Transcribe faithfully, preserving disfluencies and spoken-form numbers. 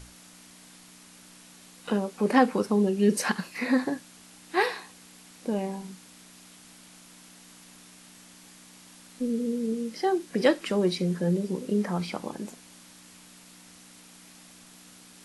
呃，不太普通的日常。对啊。嗯，像比较久以前可能就什么樱桃小丸子。